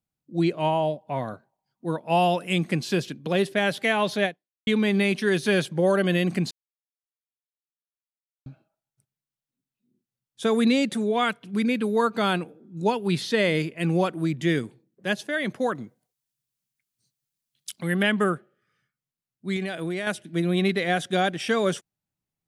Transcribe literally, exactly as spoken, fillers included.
We all are. We're all inconsistent. Blaise Pascal said, human nature is this, boredom and inconsistency. So we need to watch, we need to work on what we say and what we do. That's very important. Remember, we we ask we need to ask God to show us